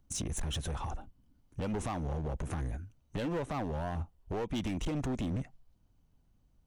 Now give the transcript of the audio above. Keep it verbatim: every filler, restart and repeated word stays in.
己才是最好的。人不犯我，我不犯人；人若犯我，我必定天诛地灭。